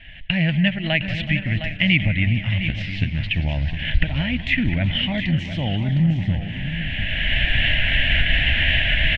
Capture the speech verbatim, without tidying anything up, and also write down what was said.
"I have never liked to speak of it to anybody in the office," said Mister Waller, "but I, too, am heart and soul in the movement.